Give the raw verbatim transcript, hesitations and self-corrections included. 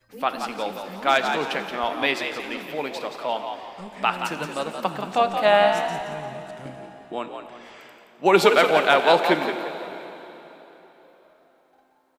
Fantasy Golf. Guys, go check them out. Amazing company, four links dot com. Back to the motherfucking podcast. One. What is up, everyone? Uh, welcome.